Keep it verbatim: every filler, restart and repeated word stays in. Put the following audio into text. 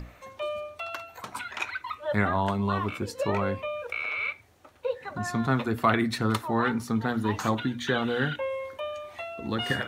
They're all in love with this toy. And sometimes they fight each other for it, and sometimes they help each other. But look at